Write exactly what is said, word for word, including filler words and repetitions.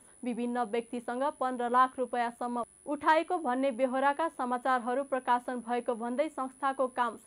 विभिन्न व्यक्तिसँग पन्ध्र लाख रुपैयाँसम्म उठाएको भन्ने बेहोराका समाचारहरू प्रकाशन भएको भन्दै संस्थाको काम